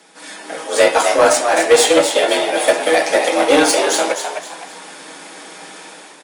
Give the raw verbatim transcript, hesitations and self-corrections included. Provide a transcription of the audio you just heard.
Vous avez parfois des blessures, si jamais le fait que l'athlète est moins bien, c'est tout simple.